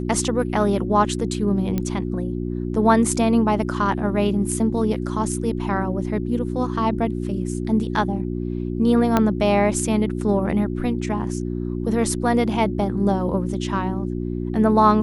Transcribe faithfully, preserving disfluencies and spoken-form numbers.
Esterbrook Elliott watched the two women intently, the one standing by the cot arrayed in simple yet costly apparel with her beautiful high-bred face, and the other, kneeling on the bare, sanded floor in her print dress, with her splendid head bent low over the child, and the long